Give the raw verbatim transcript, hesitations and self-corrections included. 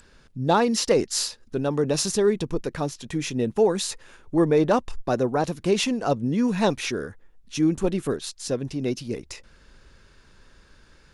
Nine states, the number necessary to put the Constitution in force, were made up by the ratification of New Hampshire, June twenty-first, seventeen eighty-eight.